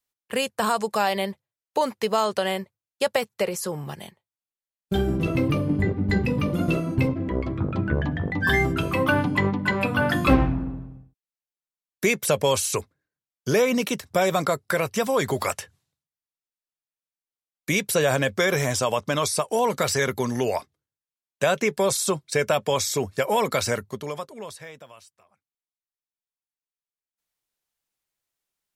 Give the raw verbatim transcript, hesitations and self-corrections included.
Riitta Havukainen, Puntti Valtonen ja Petteri Summanen. Pipsapossu. Leinikit, päivänkakkarat ja voikukat. Pipsa ja hänen perheensä ovat menossa Olkaserkun luo. Tätipossu, setäpossu ja Olkaserkku tulevat ulos heitä vastaan.